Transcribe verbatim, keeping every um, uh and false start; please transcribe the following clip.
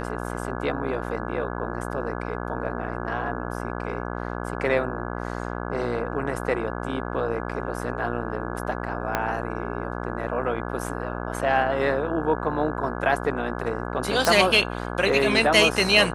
se, se sentía muy ofendido con esto de que pongan a enanos y que se crea un, eh, un estereotipo de que los enanos les gusta cavar y obtener oro y pues, o sea, eh, hubo como un contraste, ¿no? Entre sí, o sea, es que prácticamente eh, digamos, ahí tenían